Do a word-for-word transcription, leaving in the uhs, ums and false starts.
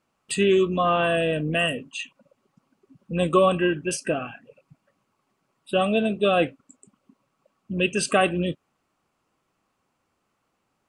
to my manage, and then go under this guy. So I'm gonna go like make this guy the new